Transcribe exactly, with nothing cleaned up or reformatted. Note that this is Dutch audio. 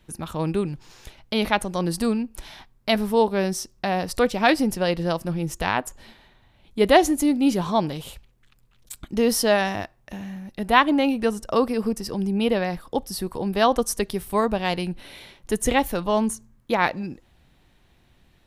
het maar gewoon doen. En je gaat dat dan dus doen. En vervolgens uh, stort je huis in terwijl je er zelf nog in staat. Ja, dat is natuurlijk niet zo handig. Dus uh, uh, daarin denk ik dat het ook heel goed is om die middenweg op te zoeken. Om wel dat stukje voorbereiding te treffen. Want ja,